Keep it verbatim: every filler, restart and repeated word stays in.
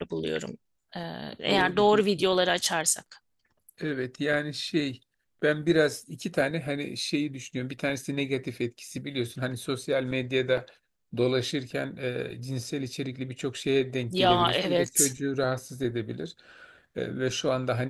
buluyorum. Ee, eğer Doğru. doğru videoları açarsak. Evet, yani şey, ben biraz iki tane hani şeyi düşünüyorum. Bir tanesi negatif etkisi, biliyorsun. Hani sosyal medyada dolaşırken e, cinsel içerikli birçok şeye denk Ya gelebiliyorsun. Bu da evet. çocuğu rahatsız edebilir. E, ve şu anda hani